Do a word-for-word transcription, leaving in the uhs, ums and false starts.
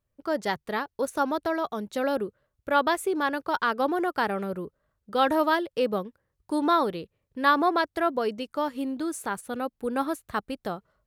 ଙ୍କ ଯାତ୍ରା ଓ ସମତଳ ଅଞ୍ଚଳରୁ ପ୍ରବାସୀମାନଙ୍କ ଆଗମନ କାରଣରୁ ଗଢ଼ୱାଲ ଏବଂ କୁମାଓଁରେ ନାମମାତ୍ର ବୈଦିକ ହିନ୍ଦୁ ଶାସନ ପୁନଃସ୍ଥାପିତ